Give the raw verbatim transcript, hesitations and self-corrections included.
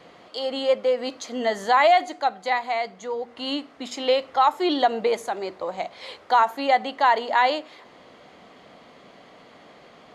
ਏਰੀਏ ਦੇ ਵਿੱਚ ਨਜਾਇਜ਼ ਕਬਜ਼ਾ ਹੈ ਜੋ ਕਿ ਪਿਛਲੇ ਕਾਫੀ ਲੰਬੇ ਸਮੇਂ ਤੋਂ ਹੈ। ਕਾਫੀ ਅਧਿਕਾਰੀ ਆਏ